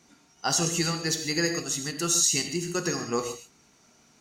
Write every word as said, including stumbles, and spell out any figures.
ha surgido un despliegue de conocimientos científico-tecnológico.